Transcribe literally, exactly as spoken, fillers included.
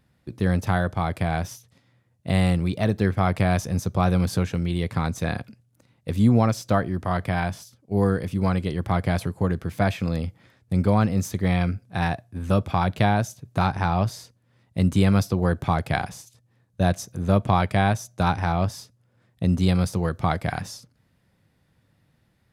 their entire podcast, and we edit their podcast and supply them with social media content. If you want to start your podcast, or if you want to get your podcast recorded professionally, then go on Instagram at the podcast dot house and D M us the word podcast. That's the podcast dot house and D M us the word podcast.